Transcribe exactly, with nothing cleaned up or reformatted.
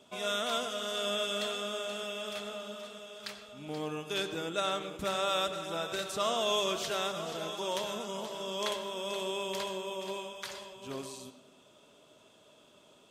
مرغ دلم پر زده تا شهر قم